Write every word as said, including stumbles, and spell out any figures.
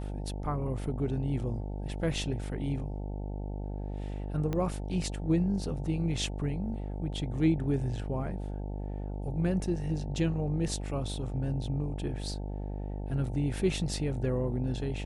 its power for good and evil, especially for evil. And the rough east winds of the English spring, which agreed with his wife, augmented his general mistrust of men's motives and of the efficiency of their organization.